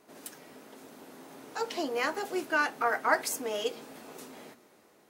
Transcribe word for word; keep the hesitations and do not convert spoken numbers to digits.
Okay, now that we've got our arcs made,